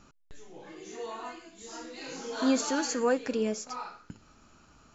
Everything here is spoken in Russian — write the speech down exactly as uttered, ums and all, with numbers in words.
несу свой крест